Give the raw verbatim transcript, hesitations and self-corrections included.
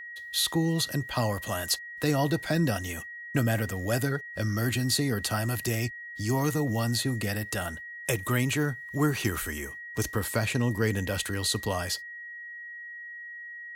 schools, and power plants, they all depend on you. No matter the weather, emergency, or time of day, you're the ones who get it done. At Grainger, we're here for you with professional-grade industrial supplies.